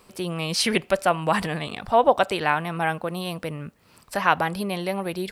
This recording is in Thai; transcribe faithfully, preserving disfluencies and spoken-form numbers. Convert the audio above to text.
จริงในชีวิตประจำวันอะไรเงี้ยเพราะว่าปกติแล้วเนี่ยมารังโกนี่เองเป็นสถาบันที่เน้นเรื่อง ready